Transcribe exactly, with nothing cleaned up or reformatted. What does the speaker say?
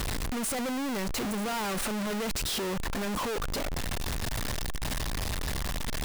Miss Evelina took the vial from her reticule and uncorked it.